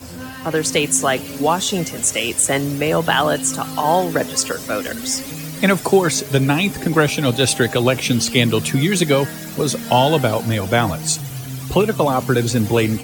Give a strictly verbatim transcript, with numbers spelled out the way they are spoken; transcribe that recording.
Other states like Washington state send mail ballots to all registered voters. And of course, the ninth Congressional District election scandal two years ago was all about mail ballots. Political operatives in Bladen